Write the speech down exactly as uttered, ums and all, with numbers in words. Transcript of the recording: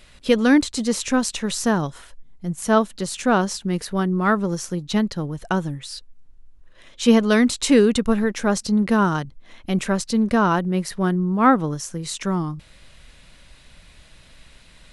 He had learned to distrust herself, and self-distrust makes one marvelously gentle with others. She had learned, too, to put her trust in God, and trust in God makes one marvelously strong.